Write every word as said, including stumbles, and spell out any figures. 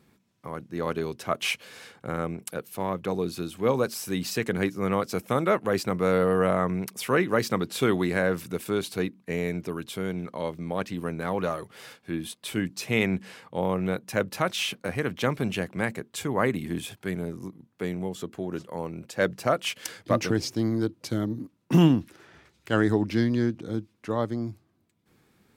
the Ideal Touch um, at five dollars as well. That's the second heat of the Knights of Thunder, race number um, three. Race number two, we have the first heat and the return of Mighty Ronaldo, who's two ten on Tab Touch, ahead of Jumpin' Jack Mac at two eighty, who's been a, been well supported on Tab Touch. But Interesting the, that um, Gary Hall Junior uh, driving